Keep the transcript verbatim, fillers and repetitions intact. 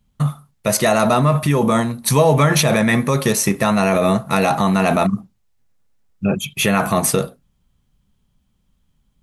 Parce qu'Alabama puis Auburn. Tu vois, Auburn, je savais même pas que c'était en Alabama, à la- en Alabama. Là, Je je viens d'apprendre ça.